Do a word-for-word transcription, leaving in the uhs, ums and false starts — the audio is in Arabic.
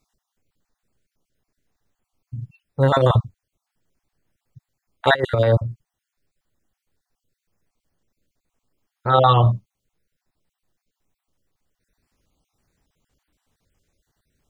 آه. ايوه ايوه. اه